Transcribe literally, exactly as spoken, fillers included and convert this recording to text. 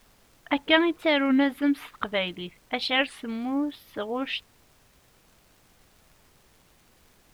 Akka i ttarun azem s teqbaylit: acar, semmus, ɣuct.